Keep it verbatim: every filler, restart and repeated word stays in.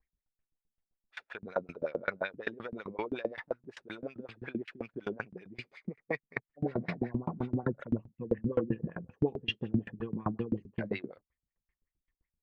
فنلندا، أنا غالبًا لمّا باقول لأي حد فنلندا بيقول لي فين فنلندا دي؟ أنا أنا ما أنا معاك في ده في موضوع ال ما سمعتش غير في الدول مع الدولة التانية. أيوه.